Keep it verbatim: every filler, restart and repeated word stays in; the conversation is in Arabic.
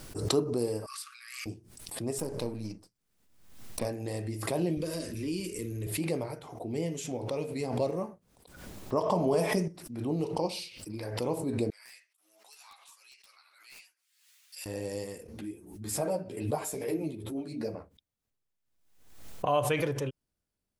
طب قصر العيني في نساء التوليد، كان بيتكلم بقى ليه ان في جامعات حكوميه مش معترف بيها بره. رقم واحد بدون نقاش الاعتراف بالجامعات ووجودها على الخريطه العالميه آه، ب- بسبب البحث العلمي اللي بتقوم بيه الجامعه. اه فكره